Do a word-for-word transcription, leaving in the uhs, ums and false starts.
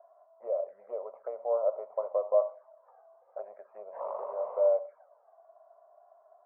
yeah, you get what you pay for. I paid twenty-five bucks. As you can see, the speaker here on the back.